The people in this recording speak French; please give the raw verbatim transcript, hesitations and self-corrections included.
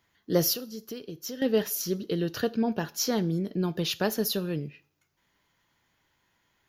La surdité est irréversible et le traitement par thiamine n'empêche pas sa survenue.